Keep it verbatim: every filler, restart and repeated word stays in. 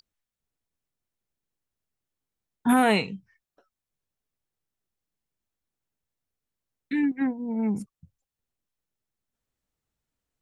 はい。うんうんうんうん。